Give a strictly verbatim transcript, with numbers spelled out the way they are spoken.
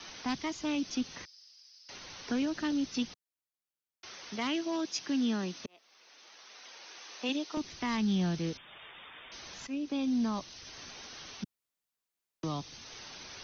高瀬地区、豊上地区、大宝地区において、ヘリコプターによる水田のを